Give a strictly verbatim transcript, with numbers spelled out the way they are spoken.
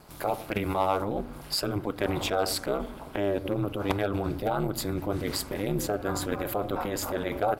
ca primarul să-l împuternicească pe domnul Dorinel Munteanu, ținând cont de experiența dânsului, de faptul că este legat